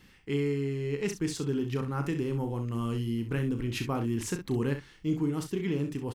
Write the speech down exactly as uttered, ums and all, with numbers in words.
e, e spesso delle giornate demo con i brand principali del settore in cui i nostri clienti possono